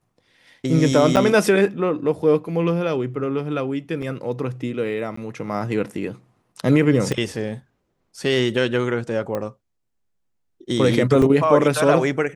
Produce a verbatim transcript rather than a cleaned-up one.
Intentaron también Y hacer lo- los juegos como los de la Wii, pero los de la Wii tenían otro estilo y era mucho más divertido. En mi opinión. sí, sí. Sí, yo, yo creo que estoy de acuerdo. Por ¿Y ejemplo, tu el juego Wii Sport favorito de la Resort. Wii, por